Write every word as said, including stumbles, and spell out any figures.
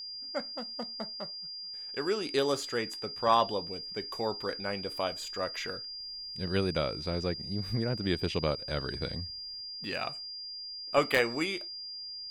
It really illustrates the problem with the corporate nine to five structure. It really does. I was like, you, you don't have to be official about everything. Yeah. Okay, we